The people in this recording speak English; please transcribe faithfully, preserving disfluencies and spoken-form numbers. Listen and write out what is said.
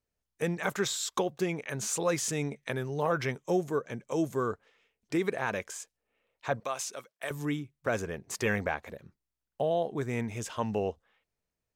And after sculpting and slicing and enlarging over and over, David Addicks had busts of every president staring back at him, all within his humble